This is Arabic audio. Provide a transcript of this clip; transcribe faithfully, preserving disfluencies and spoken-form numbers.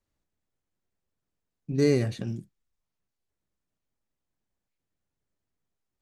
ليه؟ عشان